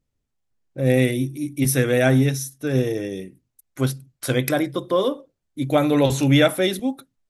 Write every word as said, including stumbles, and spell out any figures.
Eh, y, y se ve ahí este, pues se ve clarito todo. Y cuando lo subí a Facebook,